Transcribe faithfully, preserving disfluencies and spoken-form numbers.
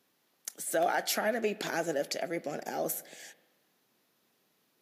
So I try to be positive to everyone else.